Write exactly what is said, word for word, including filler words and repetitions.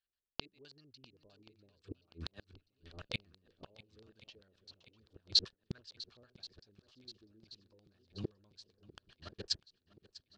It was indeed a body of men from my envy, and all really the sheriff was not with them. Masters Parkinson and a few of the Reeves and Bowmen who were amongst them.